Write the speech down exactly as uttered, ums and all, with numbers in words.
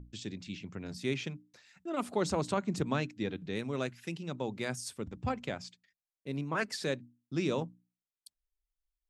interested in teaching pronunciation. And then, of course, I was talking to Mike the other day, and we're like thinking about guests for the podcast. And Mike said, Leo,